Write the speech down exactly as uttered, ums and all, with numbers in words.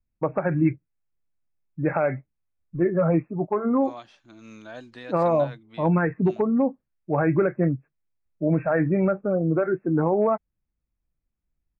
بصاحب ليك، دي حاجه. دي ده هيسيبوا كله. اه عشان العيال ديت سنها اه كبير. هم هيسيبوا مم. كله وهيجوا لك انت، ومش عايزين مثلا المدرس اللي هو